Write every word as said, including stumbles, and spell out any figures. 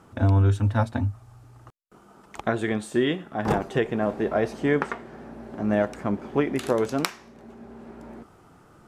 and we'll do some testing. As you can see, I have taken out the ice cubes and they are completely frozen.